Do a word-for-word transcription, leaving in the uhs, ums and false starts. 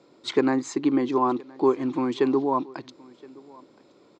करना जिससे कि मैं जो आपको इन्फॉर्मेशन दूँ वो आप